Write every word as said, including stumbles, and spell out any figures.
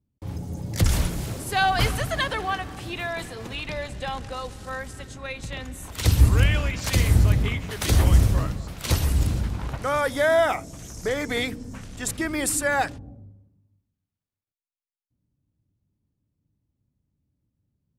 So, is this another one of Peter's leaders don't go first situations? Really seems like he should be going first. Uh, yeah. Maybe. Just give me a sec.